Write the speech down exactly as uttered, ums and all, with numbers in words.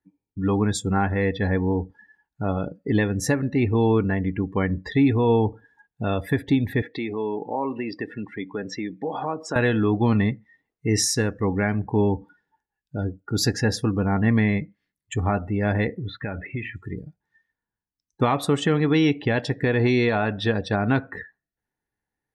लोगों ने सुना है, चाहे वो eleven seventy हो, ninety-two point three हो, uh, fifteen fifty हो, all these different frequency, बहुत सारे लोगों ने इस प्रोग्राम को uh, को सक्सेसफुल बनाने में जो हाथ दिया है उसका भी शुक्रिया। तो आप सोचते होंगे भाई ये क्या चक्कर है, ये आज अचानक